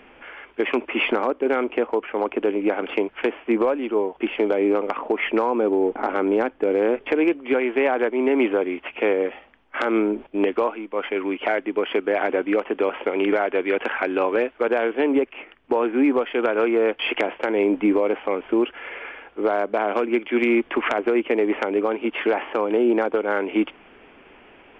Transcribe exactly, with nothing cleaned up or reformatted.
بهشون پیشنهاد دادم که خب شما که دارید یه همچین فستیوالی رو پیش میبرید انقدر خوشنامه و اهمیت داره، چرا یک جایزه ادبی نمیذارید که هم نگاهی باشه، روی کردی باشه به ادبیات داستانی و ادبیات خلاقه و در ضمن یک بازویی باشه برای شکستن این دیوار سانسور و به هر حال یک جوری تو فضایی که نویسندگان هیچ رسانه‌ای ندارن، هیچ